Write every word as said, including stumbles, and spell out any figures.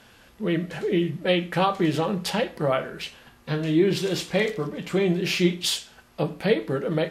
We, we made copies on typewriters, and we used this paper between the sheets of paper to make